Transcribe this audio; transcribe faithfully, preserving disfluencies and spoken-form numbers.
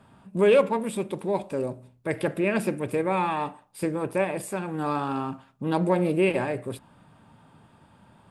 Volevo proprio sottoportelo per capire se poteva, secondo te, essere una, una buona idea, ecco.